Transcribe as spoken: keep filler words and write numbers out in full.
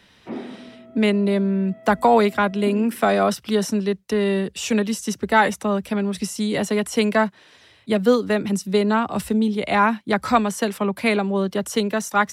Men øhm, der går ikke ret længe, før jeg også bliver sådan lidt øh, journalistisk begejstret, kan man måske sige. Altså jeg tænker, jeg ved, hvem hans venner og familie er. Jeg kommer selv fra lokalområdet. Jeg tænker straks,